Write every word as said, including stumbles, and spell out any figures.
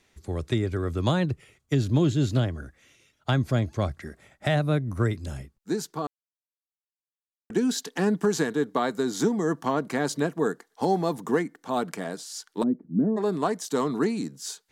For Theater of the Mind is Moses Znaimer. I'm Frank Proctor. Have a great night. This podcast produced and presented by the Zoomer Podcast Network, home of great podcasts like Marilyn Lightstone Reads.